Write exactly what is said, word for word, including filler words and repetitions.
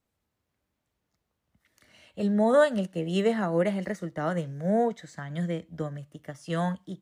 El modo en el que vives ahora es el resultado de muchos años de domesticación y